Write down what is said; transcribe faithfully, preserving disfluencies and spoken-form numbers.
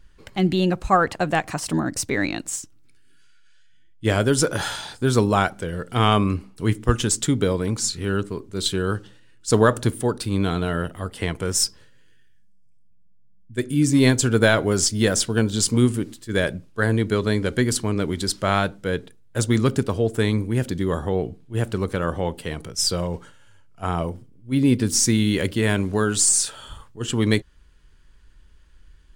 and being a part of that customer experience? Yeah, there's a, there's a lot there. Um, we've purchased two buildings here th- this year, so we're up to fourteen on our, our campus. The easy answer to that was yes, we're going to just move it to that brand new building, the biggest one that we just bought. But as we looked at the whole thing, we have to do our whole, we have to look at our whole campus. So uh, we need to see again, where's where should we make